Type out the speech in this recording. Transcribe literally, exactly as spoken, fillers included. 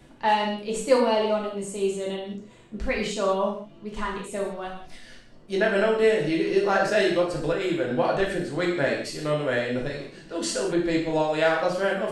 Um, it's still early on in the season, and I'm pretty sure we can get silverware. You never know, dear. You, like I say, you've got to believe, and what a difference a week makes, you know what I mean? I think there'll still be people all out, that's fair enough.